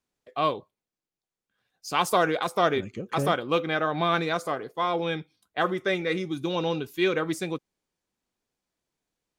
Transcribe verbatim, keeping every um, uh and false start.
oh. So I started, I started, like, okay. I started looking at Armani. I started following everything that he was doing on the field every single